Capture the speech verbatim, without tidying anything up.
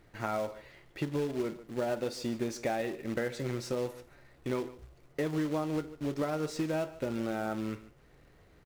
how people would rather see this guy embarrassing himself. You know, everyone would, would rather see that than um,